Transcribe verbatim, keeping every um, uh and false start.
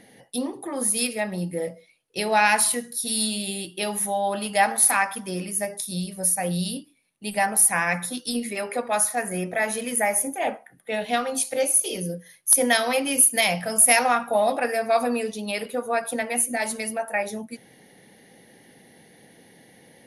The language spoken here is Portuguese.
Inclusive, amiga, eu acho que eu vou ligar no saque deles aqui, vou sair, ligar no saque e ver o que eu posso fazer para agilizar essa entrega, porque eu realmente preciso. Senão eles, né, cancelam a compra, devolvem-me o dinheiro que eu vou aqui na minha cidade mesmo atrás de um